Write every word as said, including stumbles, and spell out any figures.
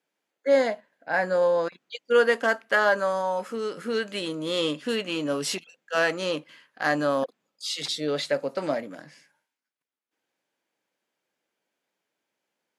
で、あの、ユニクロで買ったあの、フ、フーディーに、フーディーの後ろ側に、あの、刺繍をしたこともあります。